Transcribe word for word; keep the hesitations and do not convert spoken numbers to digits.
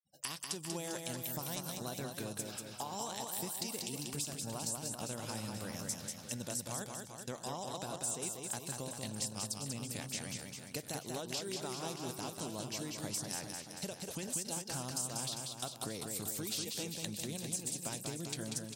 activewear, and fine leather goods, all at fifty to eighty percent less than other high-end brands. And the best part? They're all about safe, ethical, and responsible manufacturing. Get that luxury vibe without the luxury price tag. Hit up quince dot com slash upgrade for free shipping and three sixty-five day returns